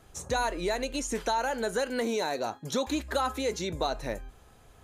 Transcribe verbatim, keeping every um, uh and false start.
Star यानी कि सितारा नजर नहीं आएगा, जो कि काफी अजीब बात है।